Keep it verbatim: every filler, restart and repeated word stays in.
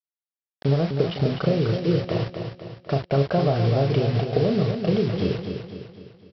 На восточном краю света, как толковали во время оно людей.